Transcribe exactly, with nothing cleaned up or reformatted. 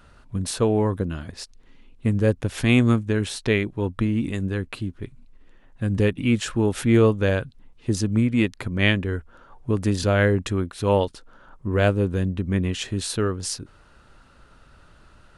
when so organized, in that the fame of their state will be in their keeping, and that each will feel that his immediate commander will desire to exalt rather than diminish his services.